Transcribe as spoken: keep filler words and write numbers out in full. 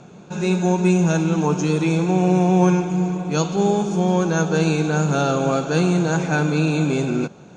يكذب بها المجرمون يطوفون بينها وبين حميم